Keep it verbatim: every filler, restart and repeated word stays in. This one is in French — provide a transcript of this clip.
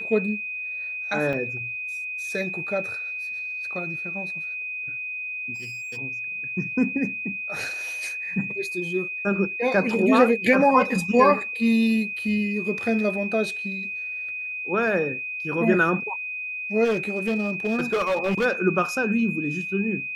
Prodi. Ah, ça Ouais, c'est cinq ou quatre. C'est c'est quoi la différence en fait? une différence, quand même. Ouais, je te jure. Hier, Aujourd'hui, j'avais vraiment quatre trois, tu te dis, euh, espoir qu'ils qu'ils reprennent l'avantage, qui ouais, qui reviennent à un point. Ouais, qu'ils reviennent à un Parce point. qu'en en vrai, le Barça, lui, il voulait juste le nul.